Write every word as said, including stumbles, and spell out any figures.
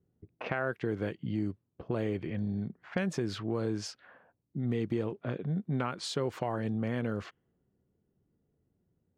character that you played in Fences was maybe a, a, not so far in manner